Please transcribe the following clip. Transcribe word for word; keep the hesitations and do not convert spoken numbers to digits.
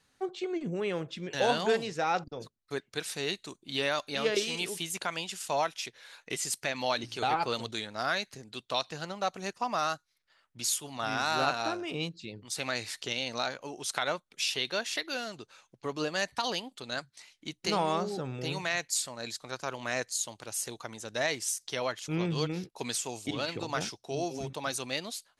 um time ruim, é um time Não, organizado. per- perfeito. E é, e é E um time aí, o... fisicamente forte. Esses pé mole que eu reclamo exato, do United, do Tottenham não dá pra reclamar. Bissouma, exatamente. não sei mais quem lá, o- os caras chega chegando. O problema é talento, né? E tem o Nossa, tem o muito. Maddison, né? Eles contrataram o Maddison para ser o camisa dez, que é o articulador. Uhum. Começou Ele voando, joga machucou, voltou muito. mais ou menos.